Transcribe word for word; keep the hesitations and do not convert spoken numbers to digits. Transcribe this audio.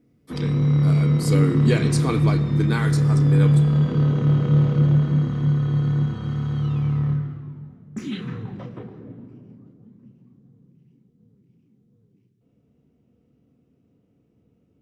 Um, so yeah, it's kind of like the narrative hasn't been able to.